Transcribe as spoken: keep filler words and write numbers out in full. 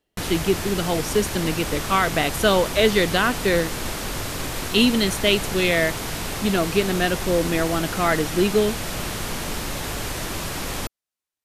to get through the whole system to get their card back. So as your doctor, even in states where, you know, getting a medical marijuana card is legal,